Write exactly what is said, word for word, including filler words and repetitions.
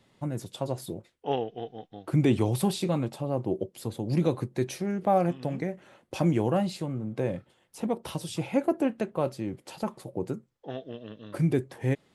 산에서 찾았어. 어, 어, 어, 어. 근데 여섯 시간을 찾아도 없어서 우리가 그때 출발했던 음, 게 밤 열한 시였는데 새벽 다섯 시 해가 뜰 때까지 찾았었거든? 어, 어, 어, 어. 근데 돼.